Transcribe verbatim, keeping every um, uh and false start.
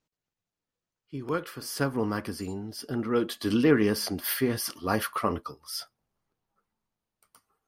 He worked for several magazines and wrote delirious and fierce life chronicles.